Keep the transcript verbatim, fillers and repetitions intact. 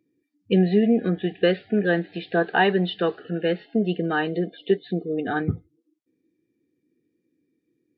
Im Süden und Südwesten grenzt die Stadt Eibenstock, im Westen die Gemeinde Stützengrün an.